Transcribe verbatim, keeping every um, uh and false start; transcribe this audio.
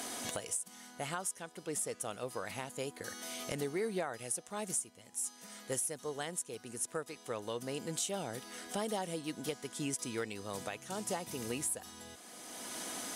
place. The house comfortably sits on over a half acre, and the rear yard has a privacy fence. The simple landscaping is perfect for a low-maintenance yard. Find out how you can get the keys to your new home by contacting Lisa.